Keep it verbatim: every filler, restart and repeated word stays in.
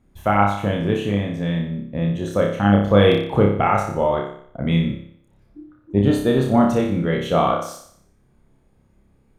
fast transitions and and just like trying to play quick basketball. Like I mean, they just they just weren't taking great shots.